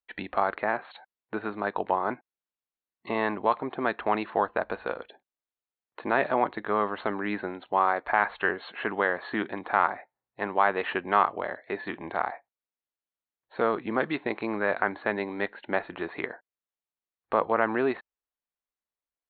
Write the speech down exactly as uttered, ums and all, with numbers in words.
H B podcast. This is Michael Bond, and welcome to my twenty-fourth episode. Tonight I want to go over some reasons why pastors should wear a suit and tie, and why they should not wear a suit and tie. So you might be thinking that I'm sending mixed messages here, but what I'm really